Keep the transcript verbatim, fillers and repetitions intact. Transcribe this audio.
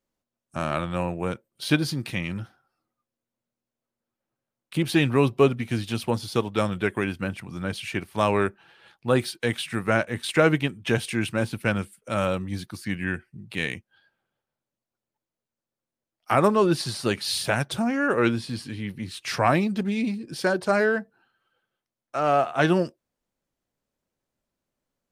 Uh, I don't know what. Citizen Kane. Keeps saying Rosebud because he just wants to settle down and decorate his mansion with a nicer shade of flower. Likes extrava extravagant gestures. Massive fan of uh, musical theater. Gay. I don't know. This is like satire, or this is he, he's trying to be satire. Uh, I don't.